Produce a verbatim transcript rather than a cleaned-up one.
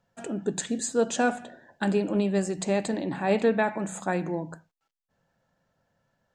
und Betriebswirtschaft an den Universitäten in Heidelberg und Freiburg.